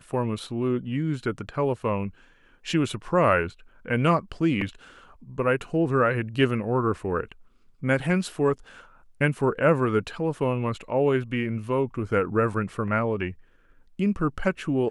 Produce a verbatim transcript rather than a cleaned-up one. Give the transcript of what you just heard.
form of salute used at the telephone. She was surprised, and not pleased, but I told her I had given order for it, and that henceforth and forever the telephone must always be invoked with that reverent formality. In perpetual